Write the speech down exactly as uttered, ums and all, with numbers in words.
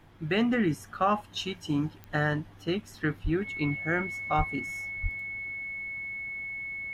Bender is caught cheating and takes refuge in Herm's office.